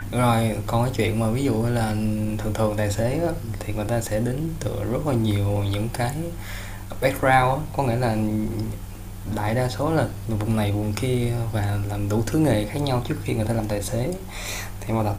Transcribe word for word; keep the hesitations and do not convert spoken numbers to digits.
Rồi còn cái chuyện mà ví dụ là thường thường tài xế á, thì người ta sẽ đến từ rất là nhiều những cái background á, có nghĩa là đại đa số là vùng này vùng kia và làm đủ thứ nghề khác nhau trước khi người ta làm tài xế. Thì mà đặt